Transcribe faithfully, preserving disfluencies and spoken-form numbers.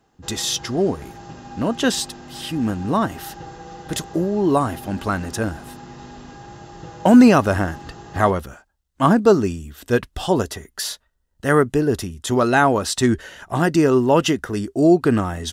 destroy not just human life, but all life on planet Earth. On the other hand, however, I believe that politics, their ability to allow us to ideologically organize